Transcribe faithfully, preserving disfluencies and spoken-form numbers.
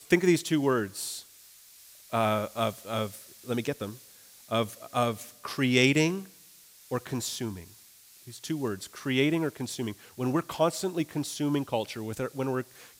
think of these two words uh, of, of, let me get them, of, of creating or consuming. These two words, creating or consuming. When we're constantly consuming culture, with our, when we're